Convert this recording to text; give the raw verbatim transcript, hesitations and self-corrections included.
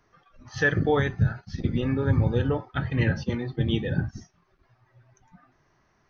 Ser poeta, sirviendo de modelo a generaciones venideras.